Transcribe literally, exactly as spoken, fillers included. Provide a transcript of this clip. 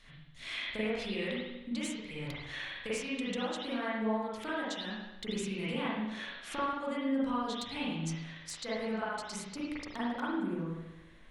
They appeared, disappeared. They seemed to dodge behind walnut furniture, to be seen again, far within the polished panes, stepping about distinct and unreal.